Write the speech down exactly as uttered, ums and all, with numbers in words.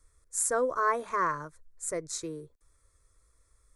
"So I have," said she.